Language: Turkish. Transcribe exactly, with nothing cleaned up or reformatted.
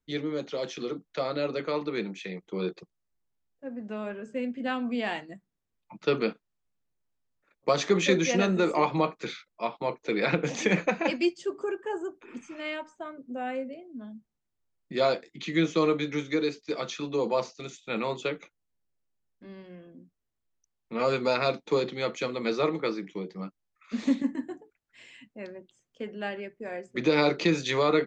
yirmi metre açılırım. Ta nerede kaldı benim şeyim, tuvaletim. Tabii doğru. Senin plan bu yani. Tabii. Başka bir şey Çok düşünen de yaratıcı. ahmaktır. Ahmaktır yani. E bir çukur kazıp içine yapsan daha iyi değil mi? Ya iki gün sonra bir rüzgar esti, açıldı o, bastın üstüne, ne olacak? Hmm. Ne yapayım ben, her tuvaletimi yapacağım da mezar mı kazayım tuvaletime? Evet. Kediler yapıyor her Bir de seferinde. herkes civara